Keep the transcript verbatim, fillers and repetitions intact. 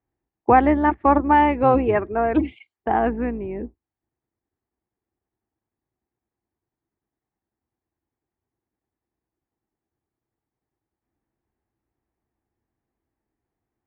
¿Cuál es la forma de gobierno de los Estados Unidos?